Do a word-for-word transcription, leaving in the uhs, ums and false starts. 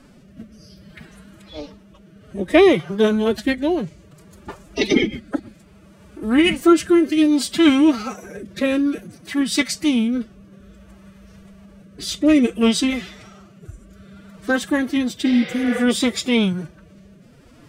Okay, then let's get going. Read First Corinthians two, ten through sixteen. Explain it, Lucy. First Corinthians two, ten through sixteen.